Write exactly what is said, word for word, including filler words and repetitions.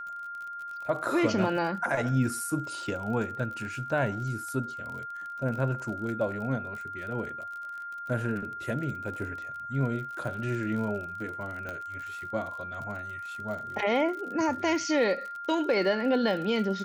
它可能带一丝甜味，但只是带一丝甜味，但是它的主味道永远都是别的味道。但是甜品它就是甜的，因为可能这是因为我们北方人的饮食习惯和南方人饮食习惯。哎，那但是东北的那个冷面就是